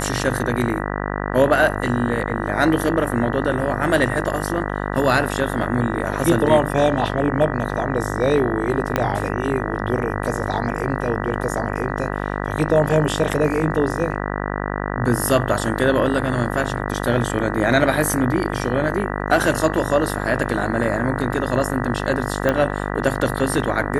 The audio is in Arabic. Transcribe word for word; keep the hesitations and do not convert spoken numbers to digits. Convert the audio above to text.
الشرخ ده جه ليه. هو بقى اللي, اللي عنده خبره في الموضوع ده اللي هو عمل الحيطه اصلا، هو عارف الشرخ معمول ليه، حصل ليه طبعا، فاهم احمال المبنى كانت عامله ازاي وايه اللي طلع على ايه، والدور كذا اتعمل امتى والدور كذا اتعمل امتى، فاكيد طبعا فاهم الشرخ ده جه امتى وازاي. بالظبط، عشان كده بقول لك انا ما ينفعش تشتغل الشغلانه دي. يعني انا بحس انه دي الشغلانه دي اخر خطوه خالص في حياتك العمليه. يعني ممكن كده خلاص انت مش قادر تشتغل وتاخدك خلصت وعجزت